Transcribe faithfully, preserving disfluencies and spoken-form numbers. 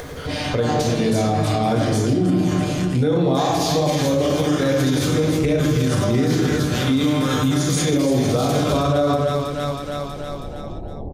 para entender a ajuda. Não há uma forma concreta. Isso não quer dizer que isso será usado para